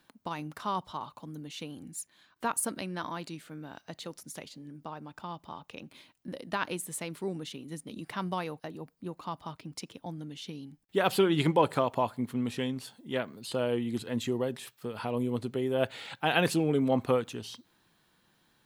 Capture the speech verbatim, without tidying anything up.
buying car park on the machines. That's something that I do from a, a Chiltern station and buy my car parking. Th- that is the same for all machines, isn't it? You can buy your, uh, your your car parking ticket on the machine. Yeah, absolutely. You can buy car parking from the machines. Yeah, so you just enter your reg for how long you want to be there. And, and it's all in one purchase.